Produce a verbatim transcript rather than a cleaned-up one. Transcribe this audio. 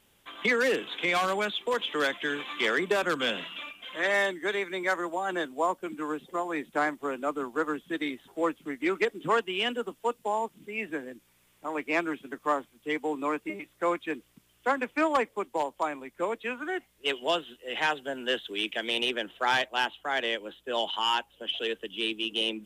Here is K R O S Sports Director Gary Detterman. And good evening, everyone, and welcome to Ristrelli. It's time for another River City Sports Review. Getting toward the end of the football season, and Alec Anderson across the table, Northeast coach, and starting to feel like football finally, Coach, isn't it? It was. It has been this week. I mean, even Friday, last Friday, it was still hot, especially with the J V game